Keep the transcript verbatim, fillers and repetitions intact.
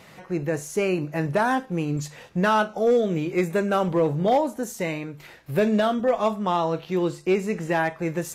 exactly the same, and that means not only is the number of moles the same, the number of molecules is exactly the same.